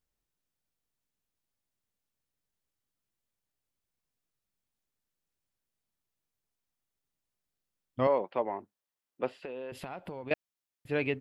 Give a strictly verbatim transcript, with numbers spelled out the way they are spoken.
اه طبعا. بس ساعات هو بيعمل كتيرة جدا.